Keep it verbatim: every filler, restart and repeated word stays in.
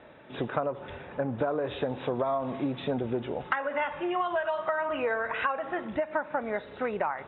to kind of embellish and surround each individual. I was asking you a little earlier, how does this differ from your street art?